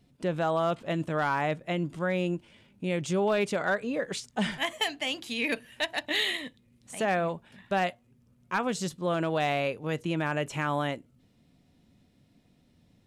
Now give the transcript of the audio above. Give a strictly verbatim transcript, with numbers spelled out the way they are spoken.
develop and thrive and bring, you know, joy to our ears. Thank you. Thank so, you. But I was just blown away with the amount of talent